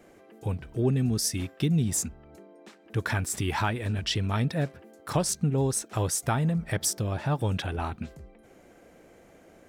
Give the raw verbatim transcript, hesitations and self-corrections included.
und ohne Musik genießen. Du kannst die High Energy Mind App kostenlos aus deinem App Store herunterladen.